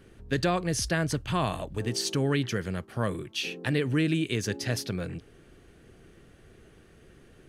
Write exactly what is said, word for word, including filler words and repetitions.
The Darkness stands apart with its story-driven approach, and it really is a testament